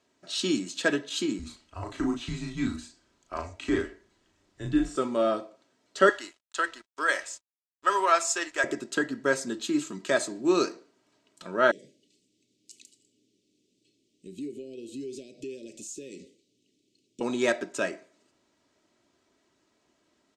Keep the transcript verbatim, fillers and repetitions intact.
cheese, cheddar cheese. I don't care what cheese you use. I don't care. And then some uh, turkey, turkey breast. Remember what I said? You got to get the turkey breast and the cheese from Castlewood. All right. In view of all those viewers out there, I like to say, bony appetite.